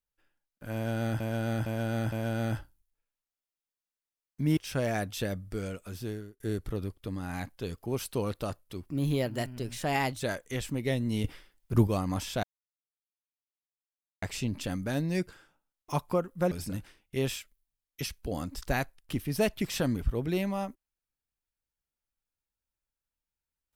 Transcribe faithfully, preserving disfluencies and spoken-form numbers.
Mi saját zsebből az ő, ő produktumát kóstoltattuk. Mi hirdettük mm. saját zseb, és még ennyi rugalmasság sincsen bennük, akkor velőzni. És, és pont. Tehát kifizetjük, semmi probléma.